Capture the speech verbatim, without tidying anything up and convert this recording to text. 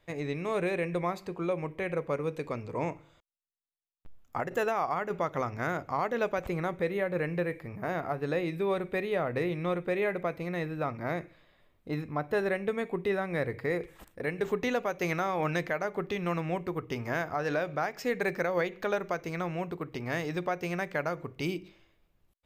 இது இன்னொரு ரெண்டு மாதத்துக்குள்ளே முட்டையிடுற பருவத்துக்கு வந்துடும். அடுத்ததாக ஆடு பார்க்கலாங்க. ஆடில் பார்த்தீங்கன்னா பெரிய ஆடு ரெண்டு இருக்குங்க. அதில் இது ஒரு பெரிய ஆடு, இன்னொரு பெரிய ஆடு பார்த்தீங்கன்னா இது தாங்க. இது மற்றது ரெண்டுமே குட்டி தாங்க இருக்குது. ரெண்டு குட்டியில் பார்த்தீங்கன்னா ஒன்று கெடா குட்டி, இன்னொன்று மூட்டு குட்டிங்க. அதில் பேக் சைடு இருக்கிற ஒயிட் கலர் பார்த்தீங்கன்னா மூட்டு குட்டிங்க, இது பார்த்தீங்கன்னா கெடா குட்டி.